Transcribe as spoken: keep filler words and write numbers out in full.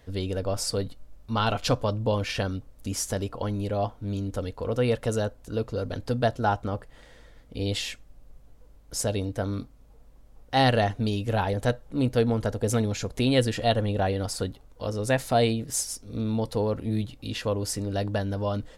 végleg az, hogy már a csapatban sem tisztelik annyira, mint amikor odaérkezett, Leclercben többet látnak, és szerintem erre még rájön. Tehát, mint ahogy mondtátok, ez nagyon sok tényező, és erre még rájön az, hogy az az ef i á motor ügy is valószínűleg benne van,